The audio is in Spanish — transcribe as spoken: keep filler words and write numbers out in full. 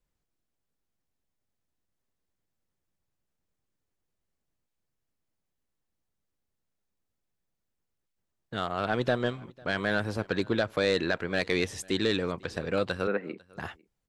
No, a mí también, al menos esa película fue la primera que vi de ese estilo y luego empecé a ver otras, otras y... ah,